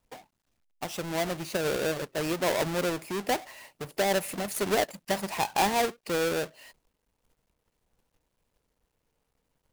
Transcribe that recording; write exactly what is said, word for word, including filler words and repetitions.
عشان موانا دي طيبة وأمورة وكيوتة، وبتعرف في نفس الوقت تاخد حقها وت...